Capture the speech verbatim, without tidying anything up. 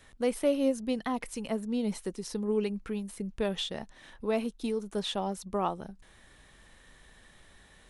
They say he has been acting as minister to some ruling prince in Persia, where he killed the Shah's brother.